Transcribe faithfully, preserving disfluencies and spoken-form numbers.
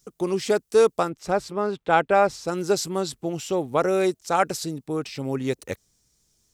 کُنوُہ شیٚتھ تہٕ پنژہَس منٛز ٹاٹا سنزس منٛز پۄنٛسو ورٲے ژاٹہٕ سٕنٛدۍ پٲٹھۍ شمولیت۔